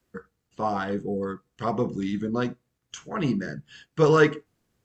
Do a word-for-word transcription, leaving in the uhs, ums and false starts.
five or probably even like twenty men. But like